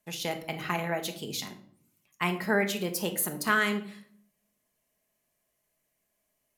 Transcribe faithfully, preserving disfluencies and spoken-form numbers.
in higher education. I encourage you to take some time